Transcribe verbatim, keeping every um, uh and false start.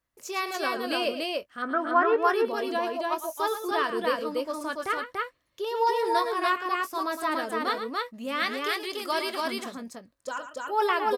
च्यानलहरूले हाम्रो वरिपरि भइरहेको असल कुराहरू देखाउनुको सट्टा केवल नकारात्मक समाचारहरूमा ध्यान केन्द्रित गरिरहन्छन्। झर्को लाग्दो।